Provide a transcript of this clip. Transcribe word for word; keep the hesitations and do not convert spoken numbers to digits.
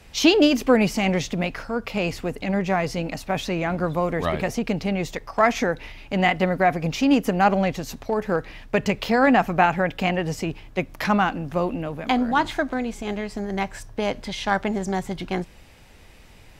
She needs Bernie Sanders to make her case with energizing especially younger voters, right, because he continues to crush her in that demographic, and she needs him not only to support her but to care enough about her candidacy to come out and vote in November. And watch for Bernie Sanders in the next bit to sharpen his message against